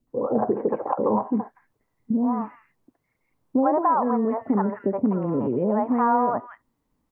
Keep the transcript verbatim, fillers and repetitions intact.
Yeah. What about when this comes to community? Like how